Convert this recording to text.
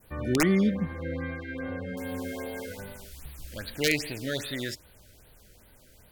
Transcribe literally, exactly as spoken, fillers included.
greed. God's grace, His mercy is